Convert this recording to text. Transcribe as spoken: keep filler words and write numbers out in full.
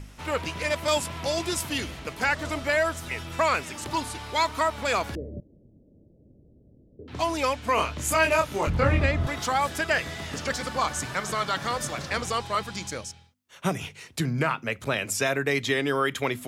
Of the N F L's oldest feud, the Packers and Bears in Prime's exclusive wildcard playoff game. Only on Prime. Sign up for a thirty-day free trial today. Restrictions apply. See Amazon.com slash Amazon Prime for details. Honey, do not make plans Saturday, January twenty-fourth.